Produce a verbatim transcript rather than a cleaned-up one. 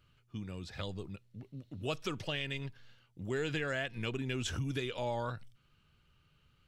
Who knows hell the, what they're planning, where they're at, and nobody knows who they are.